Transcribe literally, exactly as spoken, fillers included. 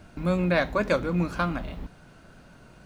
มึงแดกก๋วยเตี๋ยวด้วยมือข้างไหน